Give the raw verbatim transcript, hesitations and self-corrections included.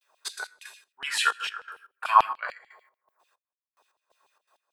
Researcher Conway.